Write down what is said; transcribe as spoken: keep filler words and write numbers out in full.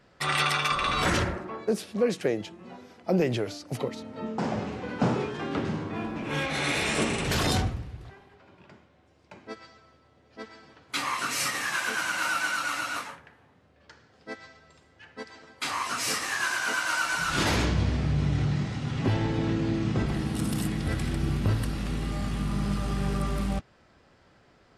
It's very strange and dangerous, of course.